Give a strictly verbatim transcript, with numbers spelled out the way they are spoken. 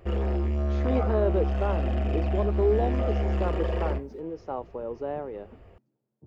Sri Herbert Band is one of the longest established bands in the South Wales area.